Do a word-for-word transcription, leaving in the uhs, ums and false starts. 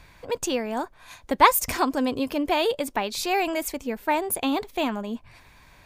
material, the best compliment you can pay is by sharing this with your friends and family.